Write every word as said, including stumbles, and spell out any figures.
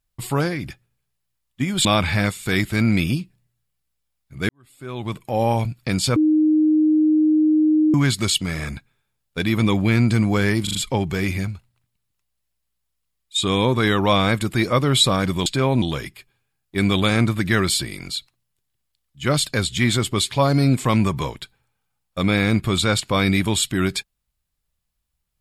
afraid? Do you not have faith in me?" And they were filled with awe and said, "Who is this man, that even the wind and waves obey him?" So they arrived at the other side of the still lake, in the land of the Gerasenes. Just as Jesus was climbing from the boat, a man possessed by an evil spirit